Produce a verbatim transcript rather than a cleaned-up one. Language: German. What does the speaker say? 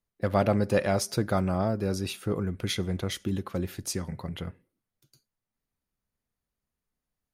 Er war damit der erste Ghanaer, der sich für Olympische Winterspiele qualifizieren konnte.